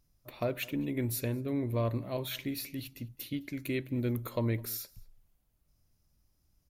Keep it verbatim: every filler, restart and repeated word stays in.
halbstündigen Sendung waren ausschließlich die titelgebenden Comics.